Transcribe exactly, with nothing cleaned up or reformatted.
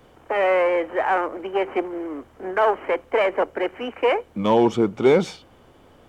Eh, diguéssim, nou set tres el prefixe. nou set tres?